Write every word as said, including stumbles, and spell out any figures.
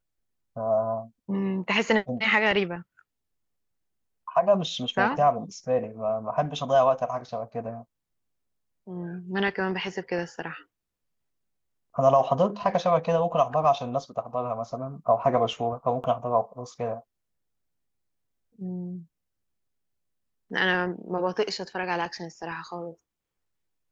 آه، مم، تحس ان هي حاجة غريبة. حاجة مش مش صح. ممتعة بالنسبة لي، ما ما بحبش أضيع وقت على حاجة شبه كده يعني. مم، وانا كمان بحس بكده الصراحة. أنا لو حضرت حاجة شبه كده ممكن أحضرها عشان الناس بتحضرها مثلا، أو حاجة مشهورة فممكن أحضرها وخلاص كده. مم. انا ما بطيقش اتفرج على اكشن الصراحة خالص.